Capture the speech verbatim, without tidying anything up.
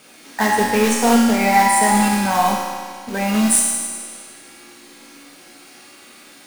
As a baseball player at Seminole, rings